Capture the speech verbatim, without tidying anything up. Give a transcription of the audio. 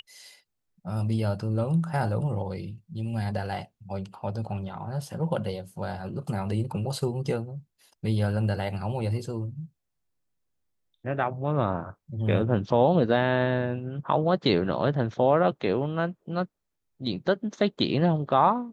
Ờ, bây giờ tôi lớn khá là lớn rồi, nhưng mà Đà Lạt hồi hồi tôi còn nhỏ nó sẽ rất là đẹp, và lúc nào đi nó cũng có sương hết trơn á. Bây giờ lên Đà Lạt không bao giờ thấy sương. Nó đông quá mà, kiểu Ừ. thành phố người ta không có chịu nổi, thành phố đó kiểu nó nó diện tích phát triển nó không có.